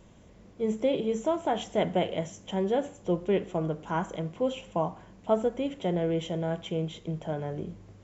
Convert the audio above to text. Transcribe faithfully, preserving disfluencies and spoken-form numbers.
Instead he saw such setback as chances to break from the past and push for positive generational change internally